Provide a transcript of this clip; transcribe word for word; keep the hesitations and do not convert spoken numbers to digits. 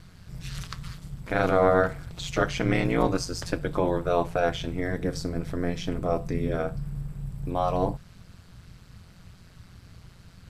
Got our instruction manual. This is typical Revell fashion here. It gives some information about the uh, model.